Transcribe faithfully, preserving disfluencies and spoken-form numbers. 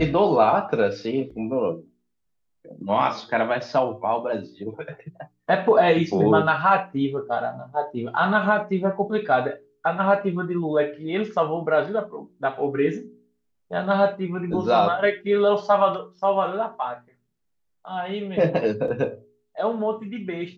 idolatra, assim, como... Nossa, o cara vai salvar o Brasil. É, po- é isso mesmo, a Pô, narrativa, cara, a narrativa. A narrativa é complicada. A narrativa de Lula é que ele salvou o Brasil da, pro- da pobreza, e a narrativa de Bolsonaro exato. é que ele é o salvador, salvador da pátria. Aí, meu irmão, é um monte de besta.